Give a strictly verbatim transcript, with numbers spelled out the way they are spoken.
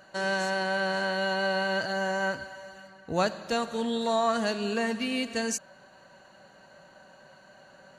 واتقوا الله الذي تسألون